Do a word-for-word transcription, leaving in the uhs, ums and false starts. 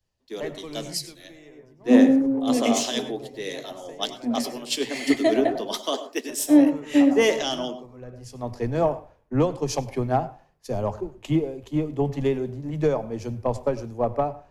言われて行ったんですよね。で、朝早く起きて、あの、ま、あそこの周辺もちょっとぐるっと回ってですね。で、あの、comme l'a dit son entraîneur, l'autre championnat, c'est alors qui, qui, dont il est le leader, mais je ne pense pas, je ne vois pas